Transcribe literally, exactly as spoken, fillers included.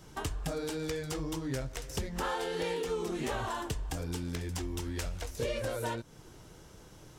Hallelujah, sing hallelujah, hallelujah, sing hallelujah.